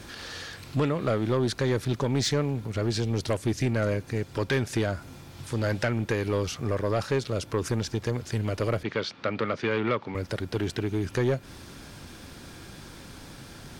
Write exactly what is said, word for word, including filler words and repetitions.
Bueno, la Bilbao Vizcaya Film Commission, como sabéis, es nuestra oficina que potencia fundamentalmente los, los rodajes, las producciones cinematográficas, tanto en la ciudad de Bilbao como en el territorio histórico de Vizcaya.